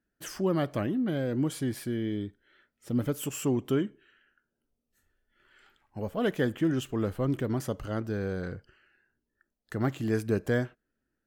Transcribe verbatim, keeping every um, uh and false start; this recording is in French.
fou un matin, mais moi, c'est, c'est... ça m'a fait sursauter. On va faire le calcul juste pour le fun, comment ça prend de... Comment qu'il laisse de temps